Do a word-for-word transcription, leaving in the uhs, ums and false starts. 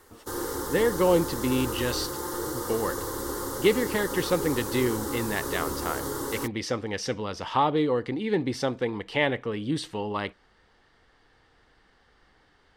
They're going to be just bored. Give your character something to do in that downtime. It can be something as simple as a hobby, or it can even be something mechanically useful like